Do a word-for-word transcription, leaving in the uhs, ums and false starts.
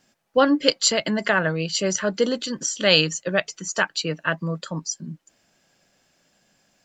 One picture in the gallery shows how diligent slaves erected the statue of Admiral Thompson.